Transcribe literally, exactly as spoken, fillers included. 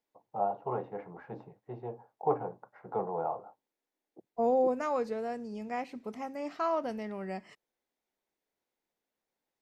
啊，做了一些什么事情，这些过程是更重要的。哦，那我觉得你应该是不太内耗的那种人。